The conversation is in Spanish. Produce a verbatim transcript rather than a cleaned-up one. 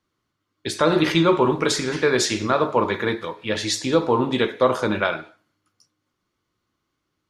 Está dirigido por un presidente designado por decreto y asistido por un director general.